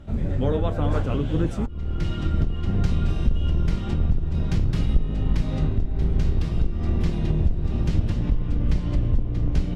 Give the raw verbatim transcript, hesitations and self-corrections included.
বড় বাস আমরা চালু করেছি।